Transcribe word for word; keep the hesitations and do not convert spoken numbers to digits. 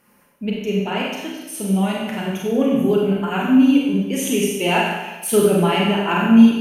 Mit dem Beitritt zum neuen Kanton wurden Arni und Islisberg zur Gemeinde Arni